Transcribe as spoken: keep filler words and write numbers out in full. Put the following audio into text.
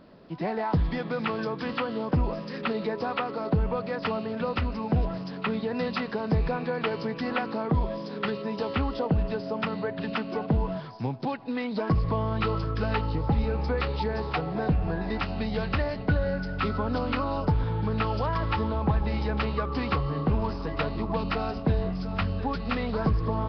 You tell ya, baby, me love it when you're close. Me get a bag of girl, but guess what? Me love you the most. With your energy connect and girl, you're pretty like a rose. Me see your future with your summer ready to propose. Me put me on spawn you like your favorite dress and make my lips be your necklace. If I know you, me no want to nobody, yeah me happy. You know say that you a cause this. Put me on spawn.